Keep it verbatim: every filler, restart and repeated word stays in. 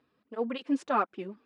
Nobody can stop you.